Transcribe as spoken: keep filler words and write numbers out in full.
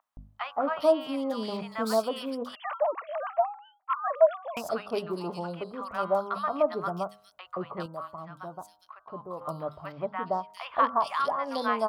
ꯑꯩꯈꯣꯏꯒꯤ ꯅꯨꯡꯁꯤꯅꯕꯒꯤ ꯑꯩꯈꯣꯏꯒꯤ ꯂꯨꯍꯣꯡꯕꯒꯤ ꯊꯧꯔꯝ ꯑꯃꯒꯤꯗꯃꯛ ꯑꯩꯈꯣꯏꯅ ꯄꯥꯝꯖꯕ ꯈꯨꯗꯣꯞ ꯑꯃ ꯐꯪꯕꯁꯤꯗ ꯑꯩꯍꯥꯛ ꯌꯥꯝꯅ ꯅꯨꯡꯉꯥꯏ